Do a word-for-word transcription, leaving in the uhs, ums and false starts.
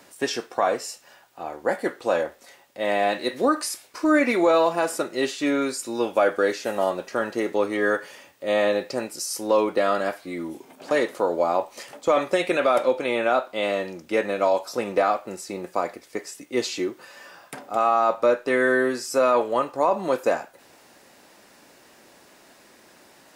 Fisher-Price uh, record player. And it works pretty well, has some issues, a little vibration on the turntable here, and it tends to slow down after you play it for a while. So I'm thinking about opening it up and getting it all cleaned out and seeing if I could fix the issue. Uh, but there's uh, one problem with that.